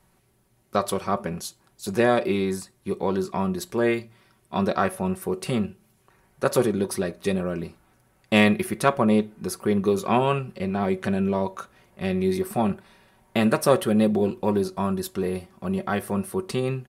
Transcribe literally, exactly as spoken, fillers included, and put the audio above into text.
That's what happens. So there is your always on display on the iPhone fourteen. That's what it looks like generally. And if you tap on it, the screen goes on, and now you can unlock and use your phone. And that's how to enable always on display on your iPhone fourteen